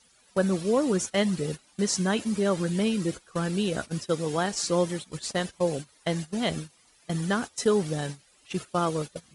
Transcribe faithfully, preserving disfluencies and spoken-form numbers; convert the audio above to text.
When the war was ended, Miss Nightingale remained at the Crimea until the last soldiers were sent home, and then, and not till then, she followed them.